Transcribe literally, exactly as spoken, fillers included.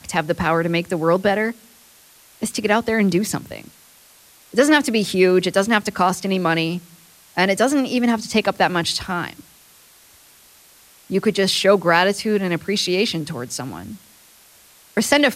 to have the power to make the world better is to get out there and do something. It doesn't have to be huge. It doesn't have to cost any money. And it doesn't even have to take up that much time. You could just show gratitude and appreciation towards someone. Or send a